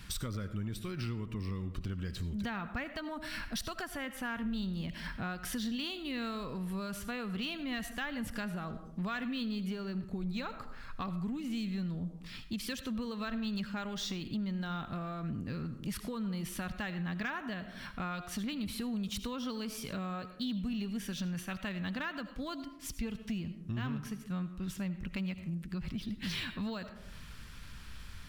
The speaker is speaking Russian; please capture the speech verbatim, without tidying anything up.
сказать, но не стоит же его тоже употреблять внутрь. Да, поэтому, что касается Армении, к сожалению, в свое время Сталин сказал, в Армении делаем коньяк, а в Грузии вино. И все, что было в Армении хорошее, именно э, исконные сорта винограда, э, к сожалению, все уничтожилось, э, и были высажены сорта винограда под спирты. Угу. Да, мы, кстати, вам с вами про коньяк не договорили. Вот.